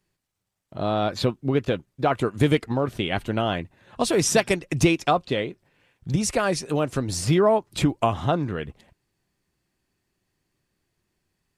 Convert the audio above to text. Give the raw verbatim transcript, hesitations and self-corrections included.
Uh, so we'll get to Doctor Vivek Murthy after nine. Also, a second date update. These guys went from zero to one hundred.